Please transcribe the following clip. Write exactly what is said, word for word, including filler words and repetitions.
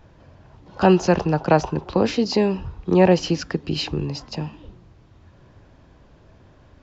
концерт на красной площади неороссийской письменности